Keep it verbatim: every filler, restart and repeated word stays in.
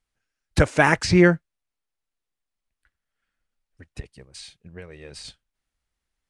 to facts here? Ridiculous. It really is.